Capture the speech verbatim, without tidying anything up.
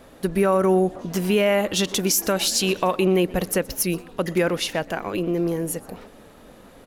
odbioru, dwie rzeczywistości o innej percepcji odbioru świata, o innym języku.